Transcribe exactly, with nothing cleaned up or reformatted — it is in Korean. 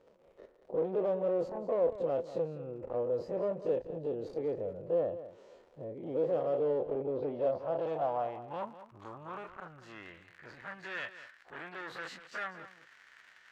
고린도 방문을 삼파 없이 마친 바울은 세 번째 편지를 쓰게 되는데, 이것이 아마도 고린도후서 이 장 사 절에 나와 있는 눈물의 편지. 그래서 현재 고린도후서 십 장